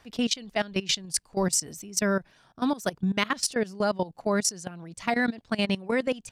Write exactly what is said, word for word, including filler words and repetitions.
Certification Foundations courses. These are almost like master's level courses on retirement planning where they